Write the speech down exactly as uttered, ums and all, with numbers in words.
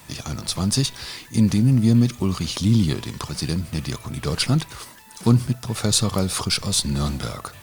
einundzwanzig, in denen wir mit Ulrich Lilie, dem Präsidenten der Diakonie Deutschland, und mit Professor Ralf Frisch aus Nürnberg